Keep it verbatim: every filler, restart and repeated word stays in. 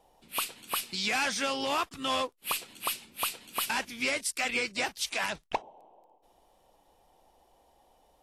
Я же лопну! Ответь скорее, деточка!